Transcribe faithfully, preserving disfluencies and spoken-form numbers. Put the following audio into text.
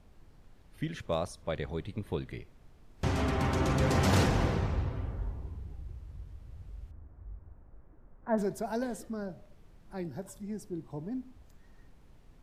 Viel Spaß bei der heutigen Folge. Also zuallererst mal ein herzliches Willkommen.